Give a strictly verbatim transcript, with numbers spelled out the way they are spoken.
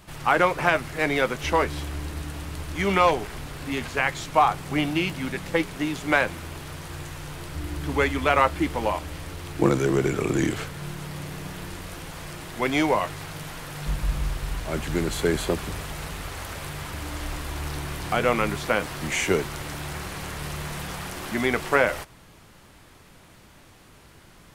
I don't have any other choice. You know the exact spot. We need you to take these men to where you let our people off. When are they ready to leave? When you are. Aren't you gonna say something? I don't understand. You should. You mean a prayer?